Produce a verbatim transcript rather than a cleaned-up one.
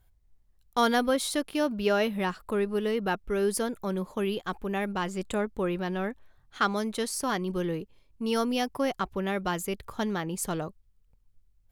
অনাৱশ্যকীয় ব্যয় হ্ৰাস কৰিবলৈ বা প্ৰয়োজন অনুসৰি আপোনাৰ বাজেটৰ পৰিমাণৰ সামঞ্জস্য আনিবলৈ নিয়মীয়াকৈ আপোনাৰ বাজেটখন মানি চলক।